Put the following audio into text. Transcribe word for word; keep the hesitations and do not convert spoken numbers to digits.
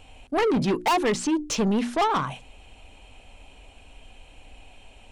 When did you ever see Timmy fly?